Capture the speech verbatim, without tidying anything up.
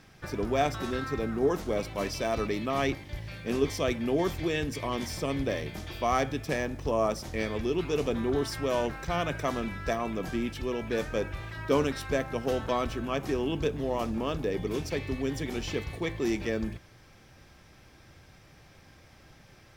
to the west and then to the northwest by Saturday night. And it looks like north winds on Sunday, five to ten plus, and a little bit of a north swell kind of coming down the beach a little bit, but don't expect a whole bunch. There might be a little bit more on Monday, but it looks like the winds are going to shift quickly again